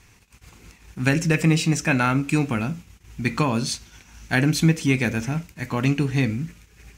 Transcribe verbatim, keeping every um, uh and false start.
Wealth definition इसका नाम क्यों पड़ा? बिकॉज एडम स्मिथ ये कहता था, अकॉर्डिंग टू हिम